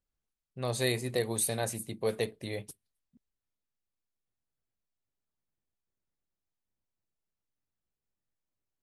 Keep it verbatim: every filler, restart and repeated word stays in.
No sé si te gusten así tipo detective.